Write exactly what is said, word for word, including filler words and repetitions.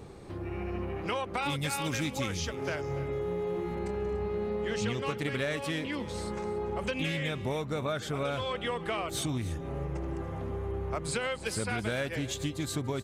и не служите им. Не употребляйте имя Бога вашего в суе. Соблюдайте и чтите субботу.